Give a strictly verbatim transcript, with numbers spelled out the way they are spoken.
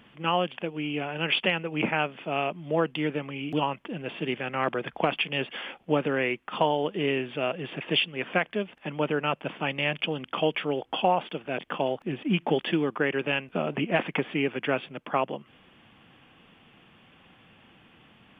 acknowledge that we uh, and understand that we have uh, more deer than we want in the city of Ann Arbor. The question is whether a cull is uh, is sufficiently effective and whether or not the financial and cultural cost of that cull is equal to or greater than uh, the efficacy of addressing the problem.